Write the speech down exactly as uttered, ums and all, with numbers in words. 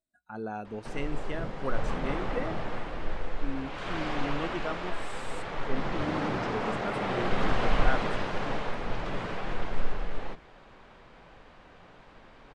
a la docencia por accidente y, y no llegamos en, en muchos de los casos no llegamos preparados.